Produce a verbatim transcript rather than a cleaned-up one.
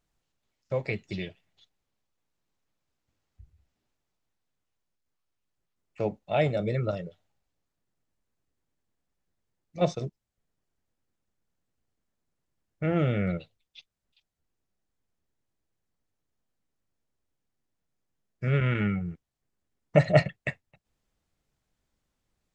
Çok etkiliyor. Çok aynı benim de aynı. Nasıl? Hmm. Hmm.